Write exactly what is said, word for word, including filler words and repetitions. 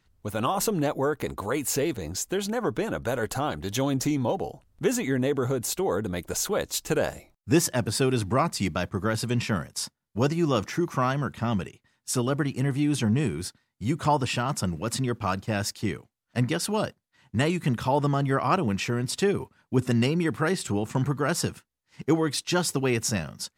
With an awesome network and great savings, there's never been a better time to join T-Mobile. Visit your neighborhood store to make the switch today. This episode is brought to you by Progressive Insurance. Whether you love true crime or comedy, celebrity interviews or news, you call the shots on what's in your podcast queue. And guess what? Now you can call them on your auto insurance too with the Name Your Price tool from Progressive. It works just the way it sounds.